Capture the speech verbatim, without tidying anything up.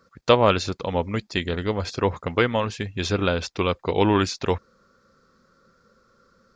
Kuid tavaliselt omab nutikeel kõvasti rohkem võimalusi ja selle eest tuleb ka oluliselt rohkem